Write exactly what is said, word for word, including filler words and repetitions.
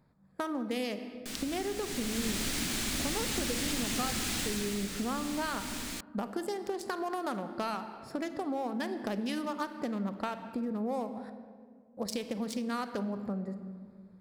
なので決めるときにこの人でいいのかっていう不安が漠然としたものなのか、それとも何か理由があってなのかっていうのを教えてほしいなと思ったんです。